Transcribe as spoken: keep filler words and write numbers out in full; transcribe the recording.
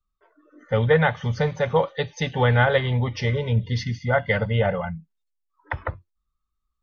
Zeudenak zuzentzeko ez zituen ahalegin gutxi egin Inkisizioak Erdi Aroan.